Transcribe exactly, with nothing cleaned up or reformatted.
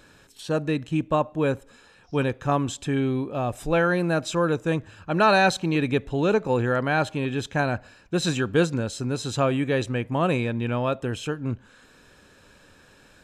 said they'd keep up with when it comes to uh, flaring, that sort of thing. I'm not asking you to get political here. I'm asking you to just kind of, this is your business and this is how you guys make money. And you know what? There's certain